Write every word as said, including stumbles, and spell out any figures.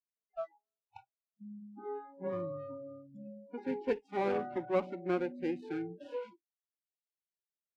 As we take time for blessed meditation,